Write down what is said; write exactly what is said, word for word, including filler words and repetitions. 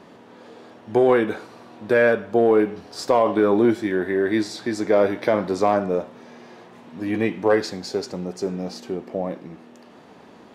Boyd, Dad Boyd Stogdill Luthier here. He's he's the guy who kind of designed the the unique bracing system that's in this to a point. And